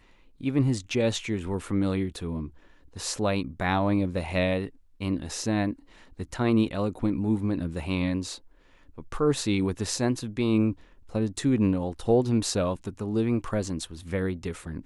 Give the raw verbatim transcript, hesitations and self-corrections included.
Even his gestures were familiar to him. The slight bowing of the head in assent, the tiny eloquent movement of the hands. But Percy, with the sense of being platitudinal, told himself that the living presence was very different.